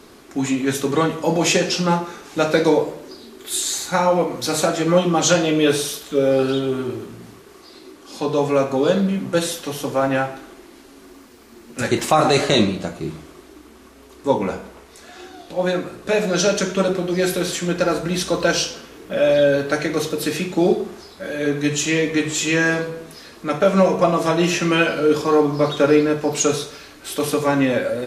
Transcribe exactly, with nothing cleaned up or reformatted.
Później jest to broń obosieczna, dlatego całe, w zasadzie moim marzeniem jest e, hodowla gołębi bez stosowania takiej twardej chemii takiej. W ogóle. Powiem, pewne rzeczy, które produkujemy, to jesteśmy teraz blisko też e, takiego specyfiku, e, gdzie, gdzie na pewno opanowaliśmy choroby bakteryjne poprzez stosowanie